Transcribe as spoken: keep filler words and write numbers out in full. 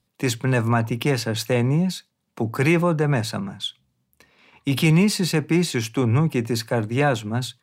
τις πνευματικές ασθένειες που κρύβονται μέσα μας. Οι κινήσεις επίσης του νου και της καρδιάς μας